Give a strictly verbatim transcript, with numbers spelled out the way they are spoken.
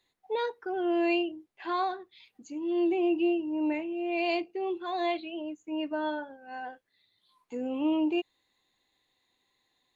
ना कोई था जिंदगी में तुम्हारे सिवा, तुम